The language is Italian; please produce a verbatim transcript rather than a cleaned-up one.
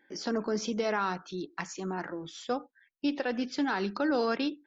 Sono considerati, assieme al rosso, i tradizionali colori